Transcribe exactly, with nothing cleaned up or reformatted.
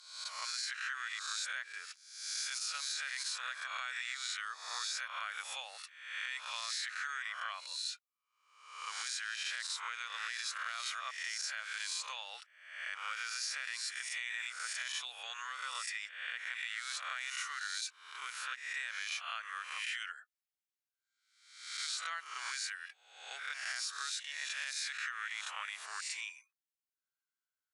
From the security perspective, since some settings selected by the user or set by default may cause security problems. The wizard checks whether the latest browser updates have been installed and whether the settings contain any potential vulnerability that can be used by intruders to inflict damage on your computer. To start the wizard, open Kaspersky Internet Security twenty fourteen.